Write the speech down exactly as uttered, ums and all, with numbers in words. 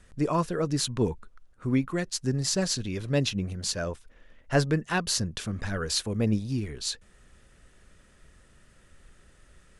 The author of this book, who regrets the necessity of mentioning himself, has been absent from Paris for many years.